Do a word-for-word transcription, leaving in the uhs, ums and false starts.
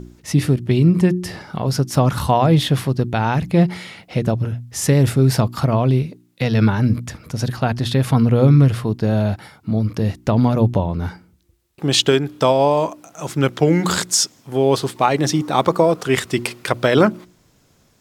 Sie verbindet also das Archaische von den Bergen, hat aber sehr viele sakrale Elemente. Das erklärt Stefan Römer von den Monte Tamaro-Bahnen. Wir stehen hier auf einem Punkt, wo es auf beiden Seiten runtergeht, Richtung Kapelle.